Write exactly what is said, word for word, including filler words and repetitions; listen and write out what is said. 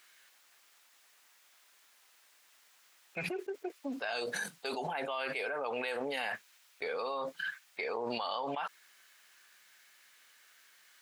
Ừ, tôi cũng hay coi kiểu đó vào ban đêm lắm nha, kiểu kiểu mở mắt